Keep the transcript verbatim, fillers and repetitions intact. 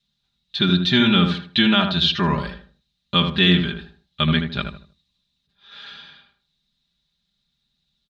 to the tune of Do Not Destroy, of David, a Miktam.